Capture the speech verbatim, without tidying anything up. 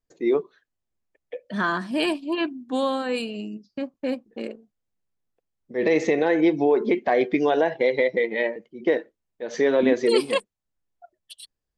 हो। हाँ, हे hey boy. हे हे हे। बेटा इसे ना, ये वो ये टाइपिंग वाला है है है है ठीक है, असलियत वाली हंसी नहीं है।